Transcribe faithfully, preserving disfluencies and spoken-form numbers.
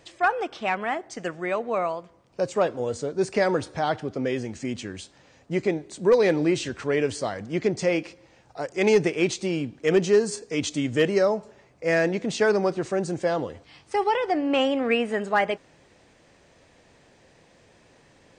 From the camera to the real world. That's right, Melissa. This camera is packed with amazing features. You can really unleash your creative side. You can take uh, any of the H D images, H D video, and you can share them with your friends and family. So what are the main reasons why the